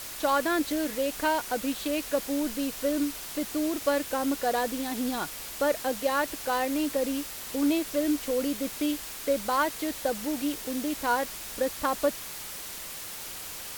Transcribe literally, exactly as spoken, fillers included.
चौदां च रेखा अभिषेक कपूर दी फिल्म फितूर पर कम्म करा दियां हियां पर अज्ञात कारणें करी उ'नें फिल्म छोड़ी दित्ती ते बाद च तब्बू गी उं'दी थाह्‌र प्रस्थापत